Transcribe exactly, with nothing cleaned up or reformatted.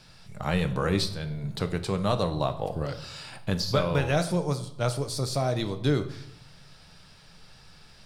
I embraced and took it to another level. Right. And so, but, but that's what was that's what society will do.